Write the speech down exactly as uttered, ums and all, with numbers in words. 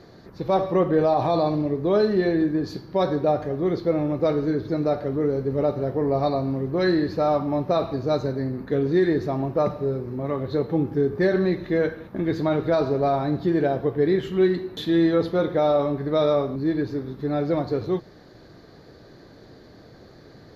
Se fac probe la hala numărul doi, se poate da căldură, sper în următoarele zile să putem da căldură adevăratele acolo la hala numărul doi. S-a montat instalația de încălzire, s-a montat, mă rog, acel punct termic, încă se mai lucrează la închiderea acoperișului și eu sper ca în câteva zile să finalizăm acest lucru.